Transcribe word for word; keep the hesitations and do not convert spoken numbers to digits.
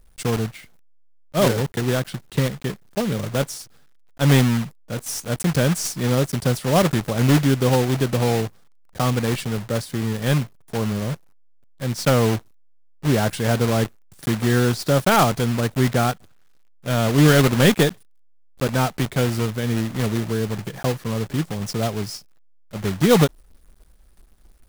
shortage. Oh, yeah. Okay, we actually can't get formula. That's, I mean, that's that's intense. You know, it's intense for a lot of people. And we did the whole we did the whole combination of breastfeeding and formula, and so we actually had to like figure stuff out. And like we got, uh, we were able to make it, but not because of any. You know, we were able to get help from other people, and so that was a big deal. But